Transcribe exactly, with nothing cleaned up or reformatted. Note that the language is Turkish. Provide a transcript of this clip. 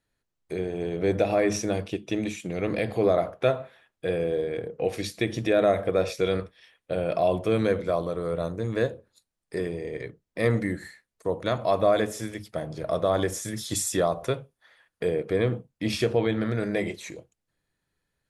Ee, ve daha iyisini hak ettiğimi düşünüyorum. Ek olarak da e, ofisteki diğer arkadaşların e, aldığı meblağları öğrendim ve e, en büyük problem adaletsizlik bence. Adaletsizlik hissiyatı e, benim iş yapabilmemin önüne geçiyor.